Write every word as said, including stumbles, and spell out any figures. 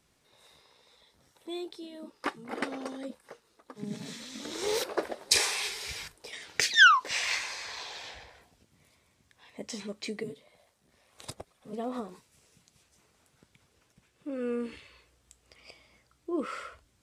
Thank you. Bye. That doesn't look too good. We go home. Hmm. Oof.